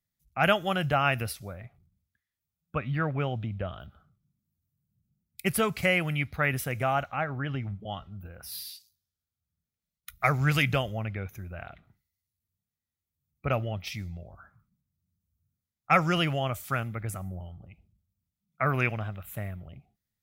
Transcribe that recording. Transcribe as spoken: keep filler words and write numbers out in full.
I don't want to die this way, but your will be done. It's okay when you pray to say, God, I really want this. I really don't want to go through that, but I want you more. I really want a friend because I'm lonely. I really want to have a family